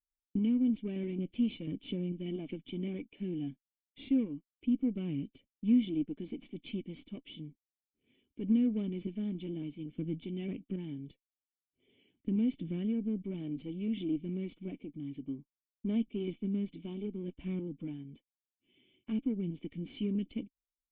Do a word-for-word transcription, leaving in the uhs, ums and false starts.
No one's wearing a t-shirt showing their love of generic cola. Sure, people buy it, usually because it's the cheapest option. But no one is evangelizing for the generic brand. The most valuable brands are usually the most recognizable. Nike is the most valuable apparel brand. Apple wins the consumer tech